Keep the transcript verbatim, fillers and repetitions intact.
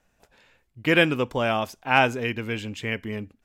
get into the playoffs as a division champion